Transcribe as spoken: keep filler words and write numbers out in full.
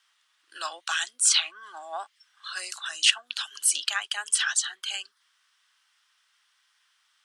老闆請我去葵涌同志街間茶餐廳